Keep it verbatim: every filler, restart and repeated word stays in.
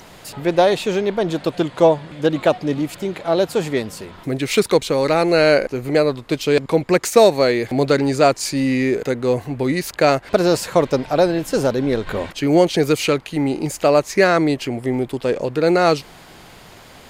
Wydaje się, że nie będzie to tylko delikatny lifting, ale coś więcej. Będzie wszystko przeorane. Wymiana dotyczy kompleksowej modernizacji tego boiska. Prezes Horten Areny Cezary Mielko. Czyli łącznie ze wszelkimi instalacjami, czy mówimy tutaj o drenażu.